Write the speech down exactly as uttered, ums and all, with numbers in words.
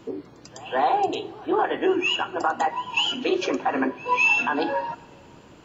Say, you ought to do something about that speech impediment, honey.